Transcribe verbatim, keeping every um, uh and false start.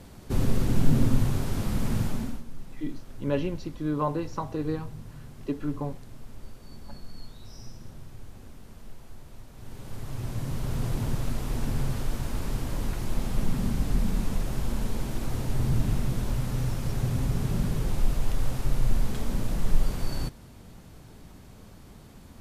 Tu, imagine si tu vendais sans T V A, t'es plus con.